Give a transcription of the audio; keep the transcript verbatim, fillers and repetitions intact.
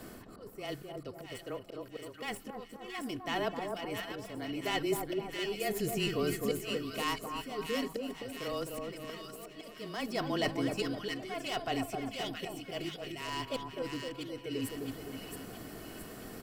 José Alfredo Castro, Castro, fue lamentada por varias personalidades, entre ellas sus hijos, Mónica, Alberto y Castro. Lo que más llamó la atención fue la reaparición de Angélica Rivera, el productor de televisión.